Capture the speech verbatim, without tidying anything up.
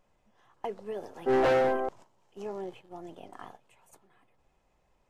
I really like you. You're one of the people on the game that I like trust one hundred.